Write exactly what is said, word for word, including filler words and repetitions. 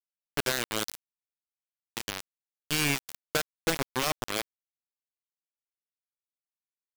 today was he set things up with